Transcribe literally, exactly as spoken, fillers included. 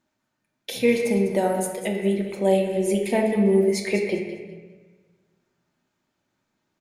Kirsten Dunst agreed to play Ruzicka in the movie's script.